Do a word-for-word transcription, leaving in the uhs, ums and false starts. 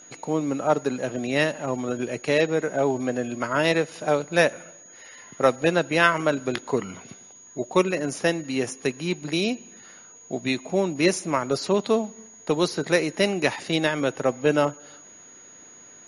يكون من أرض الأغنياء أو من الأكابر أو من المعارف أو لا، ربنا بيعمل بالكل، وكل إنسان بيستجيب ليه وبيكون بيسمع لصوته. تبص تلاقي تنجح في نعمة ربنا